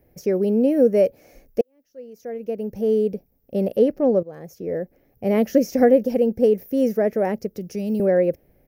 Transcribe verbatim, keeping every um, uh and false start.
This year, we knew that they actually started getting paid in April of last year and actually started getting paid fees retroactive to January of